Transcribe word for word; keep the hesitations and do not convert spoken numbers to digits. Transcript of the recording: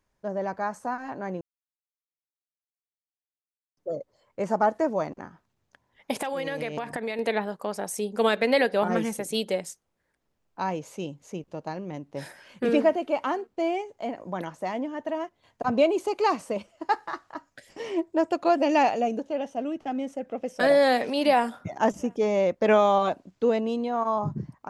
Los de la casa no hay ningún. Esa parte es buena. Está bueno que puedas Eh, cambiar entre las dos cosas, sí. Como depende de lo que vos más ay, sí. necesites. Ay, sí, sí, totalmente. Y Mm. fíjate que antes, eh, bueno, hace años atrás, también hice clases. Nos tocó de la, la industria de la salud y también ser profesora. Ah, mira. Así que, pero tuve niños